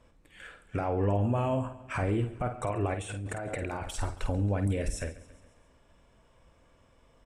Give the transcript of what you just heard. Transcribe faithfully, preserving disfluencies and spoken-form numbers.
流浪貓喺北角禮信街嘅垃圾桶搵野食